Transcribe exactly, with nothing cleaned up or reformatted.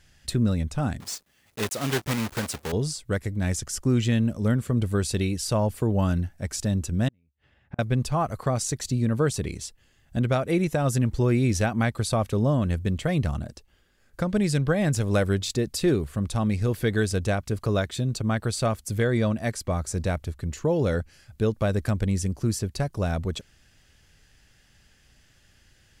two million times. Its underpinning principles, recognize exclusion, learn from diversity, solve for one, extend to many, have been taught across sixty universities, and about eighty thousand employees at Microsoft alone have been trained on it. Companies and brands have leveraged it too, from Tommy Hilfiger's Adaptive Collection to Microsoft's very own Xbox Adaptive Controller, built by the company's Inclusive Tech Lab, which